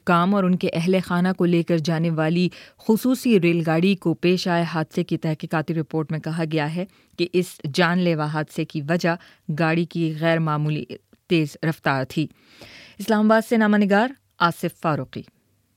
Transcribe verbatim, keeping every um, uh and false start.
काम और उनके अहले खाना को लेकर जाने वाली खुसूसी रेलगाड़ी को पेश आए हादसे की तहकीकाती रिपोर्ट में कहा गया है कि इस जानलेवा हादसे की वजह गाड़ी की गैर मामूली तेज़ रफ्तार थी। इस्लामाबाद से नामा निगार आसिफ फारूकी।